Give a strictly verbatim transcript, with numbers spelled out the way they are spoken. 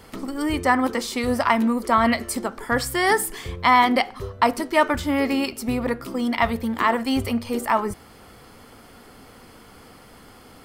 Completely done with the shoes, I moved on to the purses, and I took the opportunity to be able to clean everything out of these in case I was